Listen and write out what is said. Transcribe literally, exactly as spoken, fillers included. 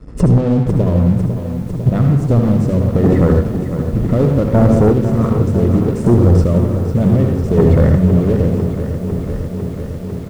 To me, to Bowen, now he's done myself great hurt, because that thou soldest not this lady that slew herself, that might stay her in the widow.